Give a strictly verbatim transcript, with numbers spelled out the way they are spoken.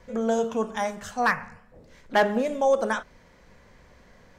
lơ khôn anh khẳng đại miên mô tận